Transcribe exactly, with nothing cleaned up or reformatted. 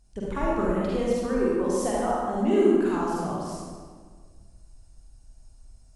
The Piper and his brood will set up a new cosmos.